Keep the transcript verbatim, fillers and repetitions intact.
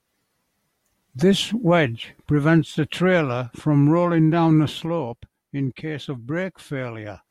This wedge prevents the trailer from rolling down the slope in case of brake failure.